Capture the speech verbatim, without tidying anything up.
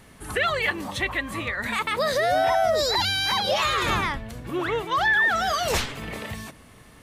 Zillion chickens here! Woohoo! Yeah! Yeah!